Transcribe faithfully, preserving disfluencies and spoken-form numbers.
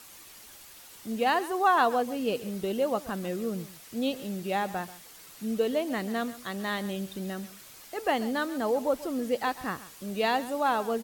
Nduazewa a wɔdze yɛ ndole wɔ Cameroon nye nduaba. Ndole na nam anaa nantwinam. Ebɛn nam na wobotum dze aka nduazewa a wɔdze